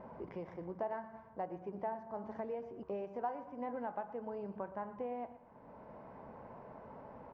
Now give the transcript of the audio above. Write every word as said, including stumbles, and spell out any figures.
que ejecutarán las distintas concejalías. Eh, se va a destinar una parte muy importante